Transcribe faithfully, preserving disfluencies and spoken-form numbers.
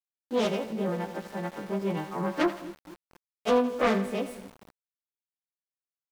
quiere de una persona profesional como tú. Entonces,